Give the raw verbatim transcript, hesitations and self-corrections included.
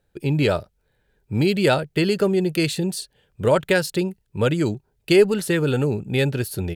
India media, telecommunications, broadcasting మరియు cable సేవలను నియంత్రిస్తుంది.